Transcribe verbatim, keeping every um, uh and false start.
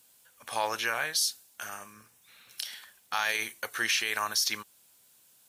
apologize. Um, I appreciate honesty